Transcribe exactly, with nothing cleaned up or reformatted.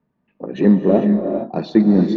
Per exemple, assignen